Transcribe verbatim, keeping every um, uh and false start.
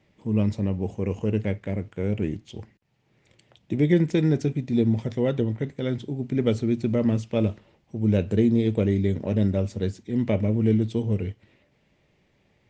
ho lwantshana bogweregwere ka kakaretso. Dibekeng tse nne tse fetileng mokgatlo wa Democratic Alliance o kopile basebetsi ba masepala ho bula draine e kwalehileng Odendaalsrus empa ba boleletswe hore